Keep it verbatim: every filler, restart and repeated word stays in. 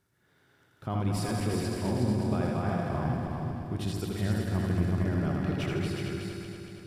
Comedy Central is owned by Viacom, which is the parent company of Paramount Pictures.